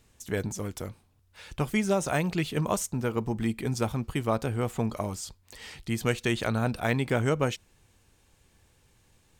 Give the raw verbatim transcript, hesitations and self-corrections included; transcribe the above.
werden sollte. Doch wie sah es eigentlich im Osten der Republik in Sachen privater Hörfunk aus? Dies möchte ich anhand einiger Hörbeispiele